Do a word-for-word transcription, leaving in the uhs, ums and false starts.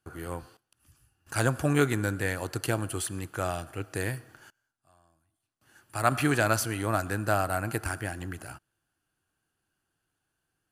고요. 가정폭력이 있는데 어떻게 하면 좋습니까? 그럴 때 바람 피우지 않았으면 이혼 안 된다라는 게 답이 아닙니다.